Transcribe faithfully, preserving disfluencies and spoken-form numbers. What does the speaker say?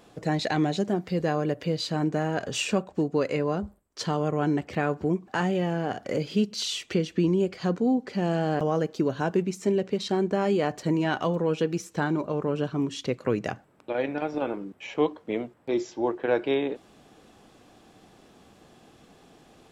تانش ئاماژەتان پێداوە لە پێشاندا شۆک بوو بۆ ئێوە چاوەڕوان نەکراو بوو ئایا هیچ پێشبینیەک هەبوو کە هەواڵێکی وەها ببیستن لە پێشاندا یا تەنیا ئەو ڕۆژە بیستان و ئەو ڕۆژە هەموو شتێک ڕۆیدا؟ لای نازانم شۆک بیم پێیس وەرکەرەکەی